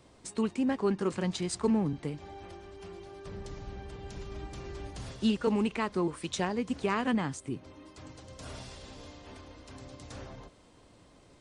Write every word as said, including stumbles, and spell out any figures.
St'ultima contro Francesco Monte. Il comunicato ufficiale di Chiara Nasti.